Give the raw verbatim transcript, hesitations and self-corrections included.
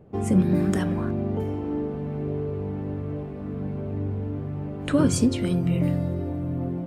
C'est mon monde à moi. Toi aussi tu as une bulle.